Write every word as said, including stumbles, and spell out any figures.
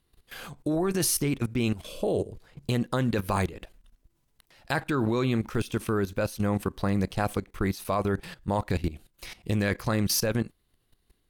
or the state of being whole and undivided. Actor William Christopher is best known for playing the Catholic priest Father Mulcahy in the acclaimed